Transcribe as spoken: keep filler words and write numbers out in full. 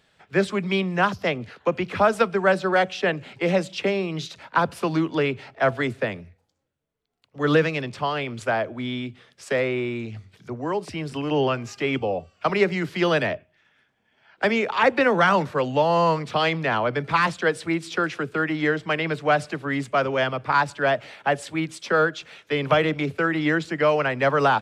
This would mean nothing, but because of the resurrection, it has changed absolutely everything. We're living in times that we say, the world seems a little unstable. How many of you feel in it? I mean, I've been around for a long time now. I've been pastor at Sweets Church for thirty years. My name is Wes DeVries, by the way. I'm a pastor at, at Sweets Church. They invited me thirty years ago, and I never left.